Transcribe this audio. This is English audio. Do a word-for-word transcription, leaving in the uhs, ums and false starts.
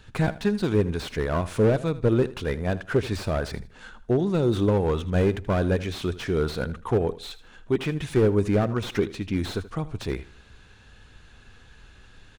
Captains of industry are forever belittling and criticizing all those laws made by legislatures and courts which interfere with the unrestricted use of property.